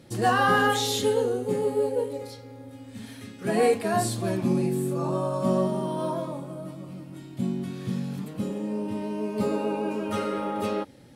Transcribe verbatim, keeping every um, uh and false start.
Love should break us when we fall.